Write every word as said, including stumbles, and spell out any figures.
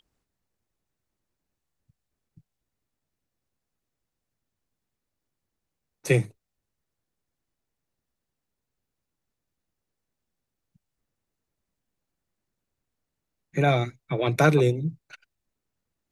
Sí, era aguantarle, ¿no?